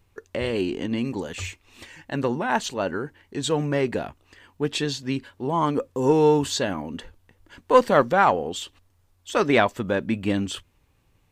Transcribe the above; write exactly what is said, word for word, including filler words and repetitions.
A in English. And the last letter is omega, which is the long O sound. Both are vowels, so the alphabet begins